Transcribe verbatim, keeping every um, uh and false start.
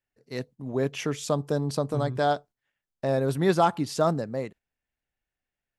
It Witch or something, something mm-hmm. like that. And it was Miyazaki's son that made it.